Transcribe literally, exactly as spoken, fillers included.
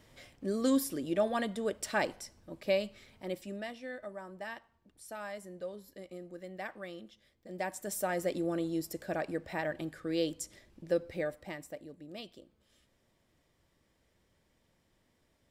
Loosely. You don't want to do it tight, okay? And if you measure around that size and those in within that range, then that's the size that you want to use to cut out your pattern and create the pair of pants that you'll be making.